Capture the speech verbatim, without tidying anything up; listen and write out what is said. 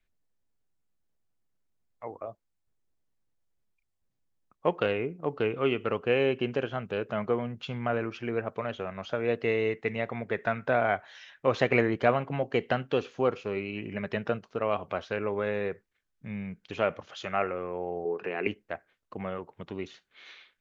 Ah, wow. Ok, ok. Oye, pero qué, qué interesante, ¿eh? Tengo que ver un chin más de lucha libre japonesa. No sabía que tenía como que tanta, o sea, que le dedicaban como que tanto esfuerzo y, le metían tanto trabajo para hacerlo ver, mm, tú sabes, profesional o realista, como, como tú dices.